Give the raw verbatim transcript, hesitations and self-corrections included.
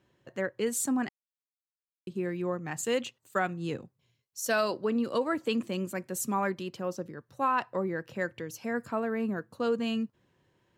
There is someone to hear your message from you. So when you overthink things like the smaller details of your plot or your character's hair coloring or clothing,